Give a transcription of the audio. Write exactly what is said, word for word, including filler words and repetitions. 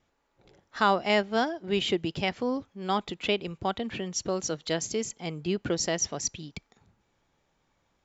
However, we should be careful not to trade important principles of justice and due process for speed.